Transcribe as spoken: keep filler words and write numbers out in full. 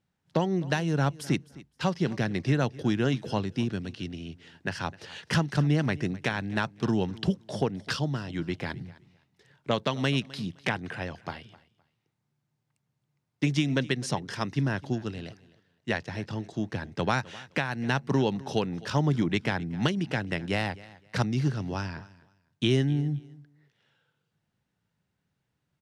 ต้องได้รับสิทธิ์เท่าเทียมกันอย่างที่เราคุยเรื่อง equality ไปเมื่อกี้นี้นะครับคำคำนี้หมายถึงการนับรวมทุกคนเข้ามาอยู่ด้วยกันเราต้องไม่กีดกันใครออกไปจริงๆมันเป็นสองคำที่มาคู่กันเลยแหละอยากจะให้ท่องคู่กันแต่ว่าการนับรวมคนเข้ามาอยู่ด้วยกันไม่มีการแบ่งแยกคำนี้คือคำว่า in